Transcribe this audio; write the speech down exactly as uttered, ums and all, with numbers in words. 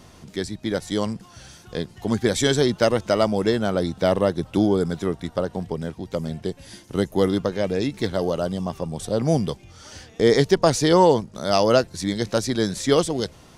que es inspiración. Eh, como inspiración de esa guitarra está La Morena, la guitarra que tuvo Demetrio Ortiz para componer justamente Recuerdo y Pacaraí, que es la guarania más famosa del mundo. Eh, este paseo, ahora, si bien que está silencioso, porque